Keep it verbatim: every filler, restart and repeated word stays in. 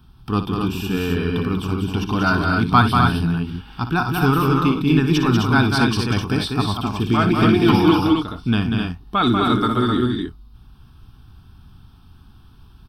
πρώτο τους, ε, το πρώτο τους το σκοράζει. Υπάρχει να γίνει. Απλά θεωρώ ότι είναι δύσκολο να βγάλεις έξω παίκτες από αυτούς που πήγαν. Πάλι είναι ο Λούκα. Ναι, ναι. Πάλι δεν θα τα ίδιο.